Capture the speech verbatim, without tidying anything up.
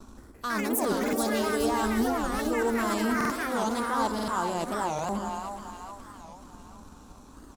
อ่านหนังสือทุกวันนี้หรือยังรู้ไหมร้อนในกลายเป็นข่าวใหญ่ไปแล้ว